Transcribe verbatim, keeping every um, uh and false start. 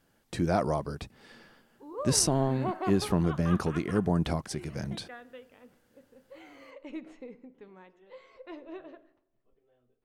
to that, Robert. Ooh. This song is from a band called the Airborne Toxic Event. I can't, I can't. It's too much.